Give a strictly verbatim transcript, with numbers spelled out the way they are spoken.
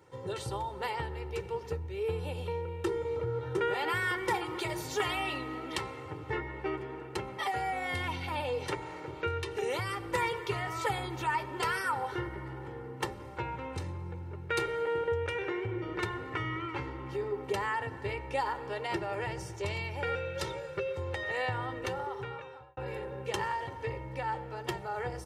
There's so many people to be, and I think it's strange. Hey, I think it's strange right now. You gotta pick up an Everest stitch. Oh no, you gotta pick up an Everest.